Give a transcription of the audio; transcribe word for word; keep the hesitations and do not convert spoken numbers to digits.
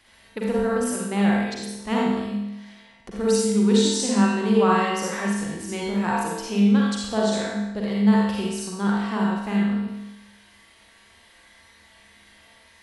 If the purpose of marriage is family, the person who wishes to have many wives or husbands may perhaps obtain much pleasure, but in that case will not have a family.